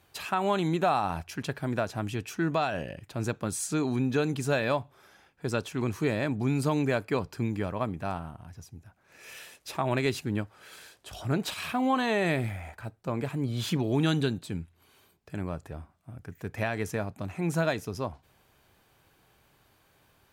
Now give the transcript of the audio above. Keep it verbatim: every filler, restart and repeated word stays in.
창원입니다. 출첵합니다. 잠시 후 출발. 전세버스 운전기사예요. 회사 출근 후에 문성대학교 등교하러 갑니다. 하셨습니다. 창원에 계시군요. 저는 창원에 갔던 게 한 이십오 년 전쯤 되는 것 같아요. 그때 대학에서의 어떤 행사가 있어서